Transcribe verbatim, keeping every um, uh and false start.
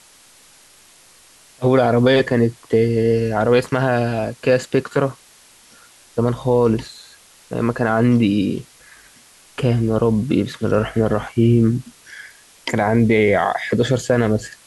أول عربية كانت آه، عربية اسمها كيا سبيكترا. زمان خالص، لما كان عندي كام يا ربي، بسم الله الرحمن الرحيم، كان عندي حداشر سنة مثلا.